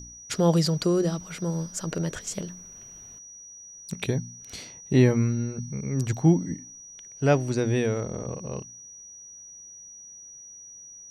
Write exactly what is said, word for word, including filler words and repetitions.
rapprochements horizontaux, des rapprochements, c'est un peu matriciel. Ok. Et euh, du coup, là, vous avez euh,